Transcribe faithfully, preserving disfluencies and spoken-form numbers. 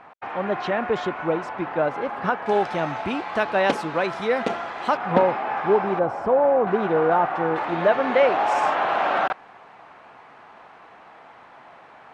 on the championship race, because if Hakuho can beat Takayasu right here, Hakuho will be the sole leader after eleven days.